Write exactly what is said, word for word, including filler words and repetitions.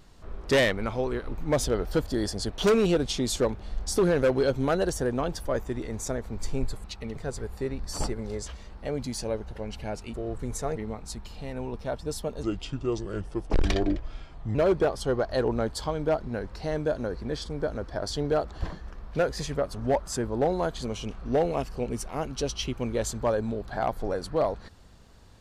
Damn, in the whole area, must have over fifty of these things, so plenty here to choose from. Still here in Vale. We open Monday to Saturday, nine to five thirty, and Sunday from ten to four. And your car's over thirty-seven years, and we do sell over a couple hundred cars each. We've been selling every month, so you can all look out to. This one is a two thousand fifteen model. No belt sorry about at all, no timing belt, no cam belt, no conditioning belt, no power steering belt, no accessory belts whatsoever. Long life transmission, long life coolant. These aren't just cheap on gas, and by the way, more powerful as well.